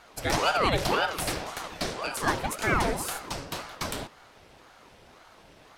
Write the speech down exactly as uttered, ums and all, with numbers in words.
It's like it's